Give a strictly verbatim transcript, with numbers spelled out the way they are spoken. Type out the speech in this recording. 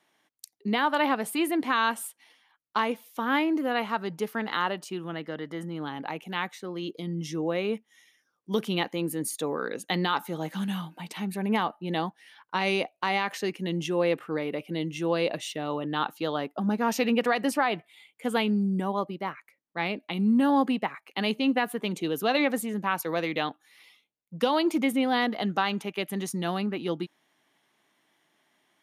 now that I have a season pass, I find that I have a different attitude when I go to Disneyland. I can actually enjoy looking at things in stores and not feel like, oh no, my time's running out. You know, I, I actually can enjoy a parade. I can enjoy a show and not feel like, oh my gosh, I didn't get to ride this ride, because I know I'll be back, right? I know I'll be back. And I think that's the thing too, is whether you have a season pass or whether you don't, going to Disneyland and buying tickets and just knowing that you'll be